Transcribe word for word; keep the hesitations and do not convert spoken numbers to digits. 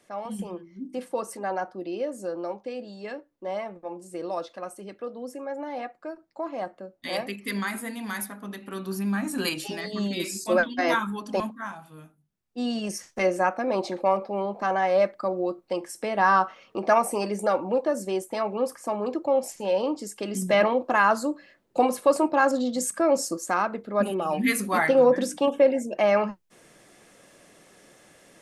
Então, assim, Uhum. se fosse na natureza, não teria, né? Vamos dizer, lógico que elas se reproduzem, mas na época correta, É, né? tem que ter mais animais para poder produzir mais leite, né? Porque Isso, enquanto um é. cava, o outro não cava. Isso, exatamente. Enquanto um tá na época, o outro tem que esperar. Então, assim, eles não. Muitas vezes tem alguns que são muito conscientes que eles Uhum. esperam um prazo, como se fosse um prazo de descanso, sabe, para o Um animal. E tem resguardo, né? outros que, infelizmente, é um